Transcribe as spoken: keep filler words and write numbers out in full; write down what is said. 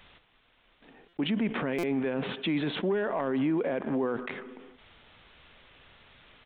Would you be praying this? Jesus, where are you at work?